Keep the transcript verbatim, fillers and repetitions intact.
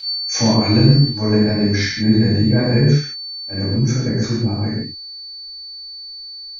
Vor allem wolle er dem Spiel der Ligaelf eine unverwechselbare